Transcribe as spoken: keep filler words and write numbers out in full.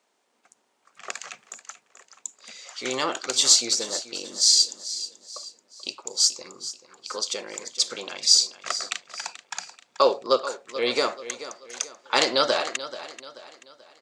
Here, you know what? Let's just use the netbeans equals thing. Equals generator. It's pretty nice. Oh, look. There you go. I didn't know that.